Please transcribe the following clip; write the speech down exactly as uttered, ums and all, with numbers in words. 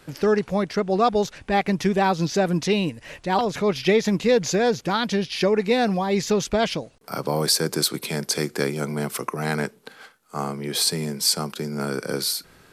thirty-point triple-doubles back in two thousand seventeen. Dallas coach Jason Kidd says Doncic showed again why he's so special. I've always said this, we can't take that young man for granted. Um, you're seeing something that as